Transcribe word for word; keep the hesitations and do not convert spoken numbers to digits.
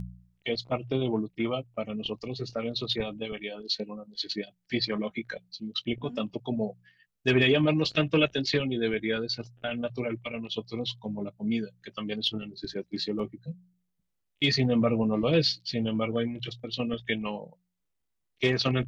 que es parte de evolutiva, para nosotros estar en sociedad debería de ser una necesidad fisiológica, ¿sí me explico? Ujú. Tanto como debería llamarnos tanto la atención y debería de ser tan natural para nosotros como la comida, que también es una necesidad fisiológica. Y sin embargo no lo es. Sin embargo hay muchas personas que no, que son